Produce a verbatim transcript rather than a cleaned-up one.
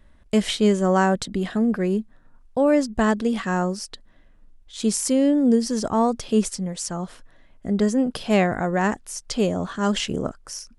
If she is allowed to be hungry or is badly housed, she soon loses all taste in herself and doesn't care a rat's tail how she looks.